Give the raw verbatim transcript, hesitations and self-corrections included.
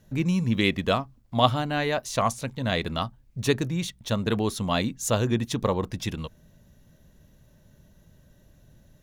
ഭഗിനി നിവേദിത മഹാനായ ശാസ്ത്രജ്ഞനായിരുന്ന ജഗദീശ് ചന്ദ്രബോസുമായി സഹകരിച്ചു പ്രവർത്തിച്ചിരുന്നു.